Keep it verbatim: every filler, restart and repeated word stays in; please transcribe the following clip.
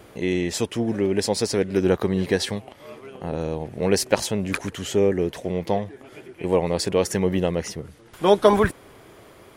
Et surtout, le, l'essentiel, ça va être de, de la communication. Euh, on laisse personne du coup tout seul euh, trop longtemps. Et voilà, on essaie de rester mobile un maximum. Donc, comme vous le